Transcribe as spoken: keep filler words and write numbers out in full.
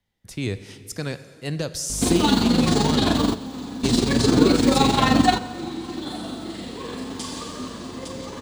It's going to end up saving you money if you